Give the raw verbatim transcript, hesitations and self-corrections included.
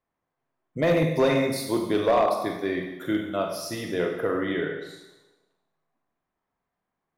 Many planes would be lost if they could not see their careers.